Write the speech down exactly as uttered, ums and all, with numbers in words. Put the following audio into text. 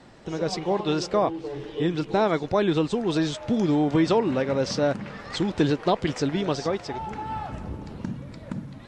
ka siin kordusest ka ilmselt näeme, kui palju seal suluseisust puudu võis olla, igatahes suhteliselt napilt seal viimase kaitsega.